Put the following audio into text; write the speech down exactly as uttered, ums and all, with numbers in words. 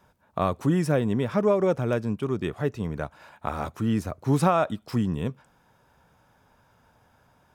아, 구이사이 님이 하루하루가 달라진 쪼르디 화이팅입니다. 아, 구이사, 구사구이 님.